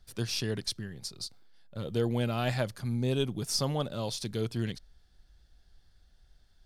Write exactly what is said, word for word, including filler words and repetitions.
They're shared experiences. Uh, they're when I have committed with someone else to go through an experience